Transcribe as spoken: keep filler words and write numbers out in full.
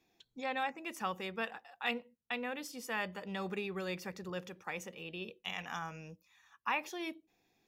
Yeah, no, I think it's healthy, but I I noticed you said that nobody really expected Lyft to price at eighty, and um, I actually